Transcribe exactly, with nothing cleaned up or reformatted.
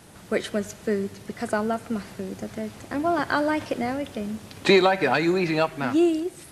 which was food, because I loved my food, I did. And well, I, I like it now again. Do you like it? Are you eating up now? Yes.